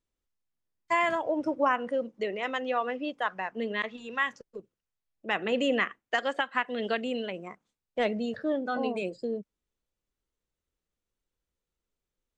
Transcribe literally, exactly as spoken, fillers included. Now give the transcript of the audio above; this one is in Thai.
ใช่ต้องอุ้มทุกวันคือเดี๋ยวนี้มันยอมให้พี่จับแบบหนึ่งนาทีมากสุดแบบไม่ดิ้นอ่ะแต่ก็สักพักหนึ่งก็ดิ้นอะไรเงี้ยอยากดีขึ้นตอนโอ้เด็กๆคือ